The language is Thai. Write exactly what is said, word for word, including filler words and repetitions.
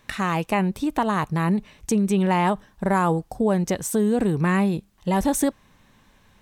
ขายกันที่ตลาดนั้นจริงๆแล้วเราควรจะซื้อหรือไม่แล้วถ้าซื้อ